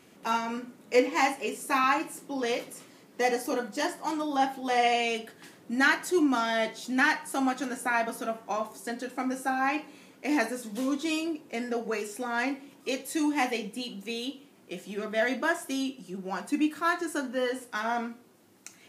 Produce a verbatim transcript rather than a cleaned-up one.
Um, it has a side split that is sort of just on the left leg, not too much, not so much on the side, but sort of off-centered from the side. It has this rouging in the waistline. It too has a deep V. If you are very busty, you want to be conscious of this. Um,